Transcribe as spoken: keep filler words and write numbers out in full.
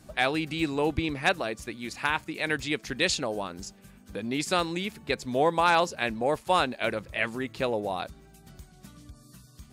L E D low-beam headlights that use half the energy of traditional ones, the Nissan Leaf gets more miles and more fun out of every kilowatt.